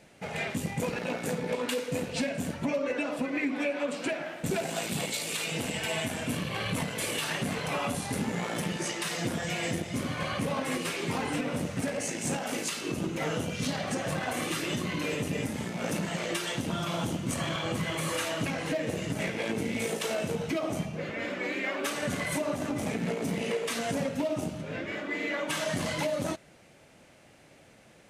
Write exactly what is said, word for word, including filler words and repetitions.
Roll it up, everyone lift your chest. Roll it up for me with no stress.